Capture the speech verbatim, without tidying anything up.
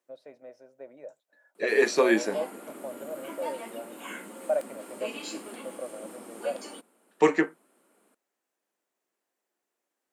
unos seis meses de vida. Eso dicen. Para que no tengas problemas de endeudarse. Porque